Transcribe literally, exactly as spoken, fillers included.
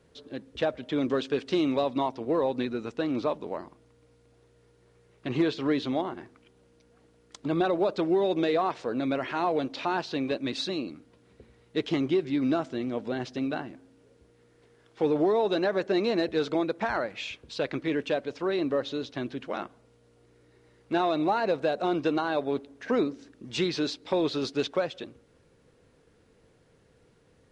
chapter two and verse fifteen, love not the world, neither the things of the world. And here's the reason why. No matter what the world may offer, no matter how enticing that may seem, it can give you nothing of lasting value. For the world and everything in it is going to perish. Second Peter chapter three and verses ten through twelve. Now, in light of that undeniable truth, Jesus poses this question.